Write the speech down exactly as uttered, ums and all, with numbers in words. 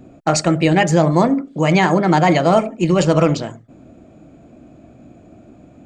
Als Campionats del món guanyà una medalla d'or i dues de bronze.